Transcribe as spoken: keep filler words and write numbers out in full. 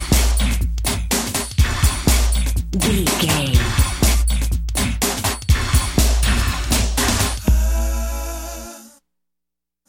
D-Game.